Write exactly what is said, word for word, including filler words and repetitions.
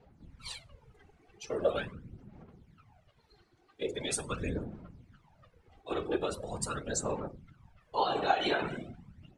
छोड़ना भाई, एक दिन ये सब बदलेगा और अपने पास बहुत सारा पैसा होगा और गाड़ियां भी।